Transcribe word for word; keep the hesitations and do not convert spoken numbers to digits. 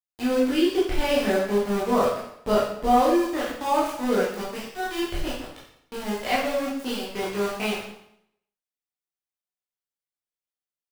You agreed to pay her for her work, but bones and false words will be any payment she has ever received at your hands.